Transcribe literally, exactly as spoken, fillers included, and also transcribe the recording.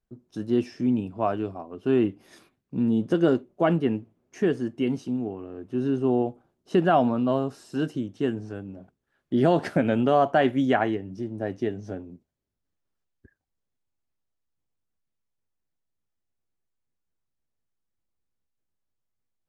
直接虚拟化就好了。所以你这个观点确实点醒我了，就是说现在我们都实体健身了，以后可能都要戴 V R 眼镜在健身。